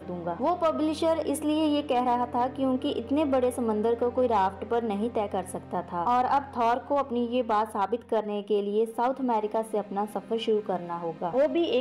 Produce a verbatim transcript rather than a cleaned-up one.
दूंगा। वो पब्लिशर इसलिए ये कह रहा था क्योंकि इतने बड़े समंदर को कोई राफ्ट पर नहीं तय कर सकता था और अब थॉर को अपनी ये बात साबित करने के लिए साउथ अमेरिका से अपना सफर शुरू करना होगा, वो भी